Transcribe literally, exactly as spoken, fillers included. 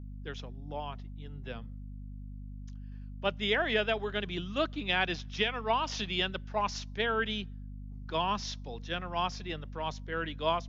There's a lot in them. But the area that we're going to be looking at is generosity and the prosperity gospel. Generosity and the prosperity gospel.